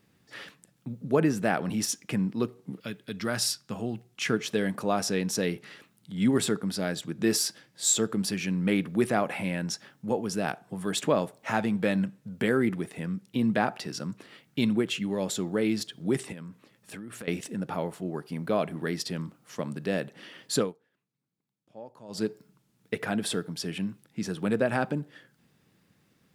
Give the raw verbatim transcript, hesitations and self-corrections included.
What is that when he can look address the whole church there in Colossae and say, you were circumcised with this circumcision made without hands? What was that? Well, verse twelve, having been buried with him in baptism, in which you were also raised with him through faith in the powerful working of God who raised him from the dead. So Paul calls it a kind of circumcision. He says, when did that happen?